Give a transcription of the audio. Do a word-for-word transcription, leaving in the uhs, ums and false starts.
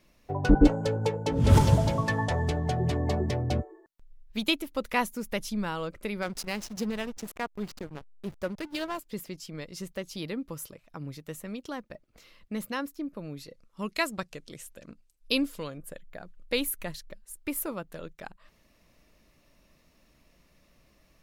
Vítejte v podcastu Stačí málo, který vám přináší Generali Česká pojišťovna. I v tomto díle vás přesvědčíme, že stačí jeden poslech a můžete se mít lépe. Dnes nám s tím pomůže holka s bucket listem, influencerka, pejskařka, spisovatelka,